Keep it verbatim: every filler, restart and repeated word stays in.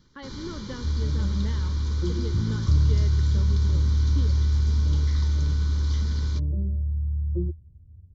I have no doubt he is out now, but he is not scared to show his nose here.